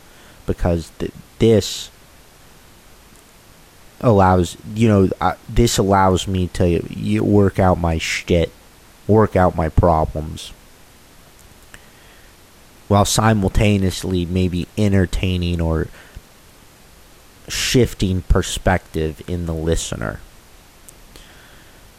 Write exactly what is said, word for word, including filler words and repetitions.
because th this allows, you know, uh, this allows me to you, work out my shit, work out my problems, while simultaneously maybe entertaining or shifting perspective in the listener.